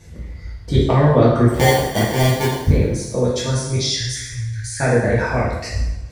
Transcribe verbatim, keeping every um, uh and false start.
The artwork reflects Atlantic themes of transmission from the Saturday Heart.